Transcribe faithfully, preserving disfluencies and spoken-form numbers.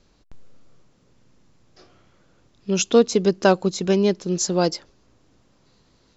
ну что тебе так у тебя нет танцевать